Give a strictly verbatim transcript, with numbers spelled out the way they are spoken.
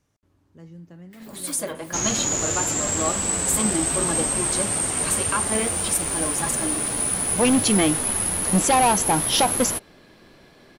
Fusese pe cămeșile bărbaților lor semne în formă de cruce ca să-i apere și să-i călăuzească în luptă. Voinicii mei, în seara asta, șapte